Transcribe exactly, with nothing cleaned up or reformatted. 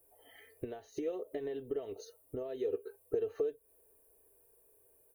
Nació en el Bronx, Nueva York, pero fue